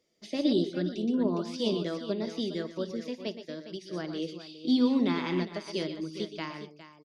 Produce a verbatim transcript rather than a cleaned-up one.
La serie continuó siendo conocido por sus efectos visuales y una anotación musical.